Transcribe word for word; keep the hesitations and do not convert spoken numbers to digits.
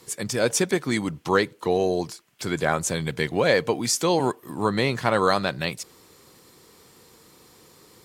And t- typically would break gold to the downside in a big way, but we still r- remain kind of around that nineteen